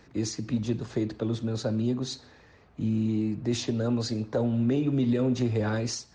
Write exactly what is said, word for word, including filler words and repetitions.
esse pedido feito pelos meus amigos e destinamos então meio milhão de reais